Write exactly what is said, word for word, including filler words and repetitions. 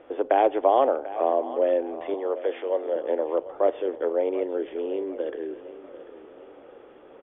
It was a badge of honor um, when a senior official in, the, in a repressive Iranian regime that is